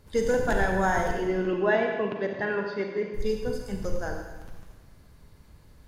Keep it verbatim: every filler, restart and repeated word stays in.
Distrito de Paraguay y de Uruguay completan los siete distritos en total.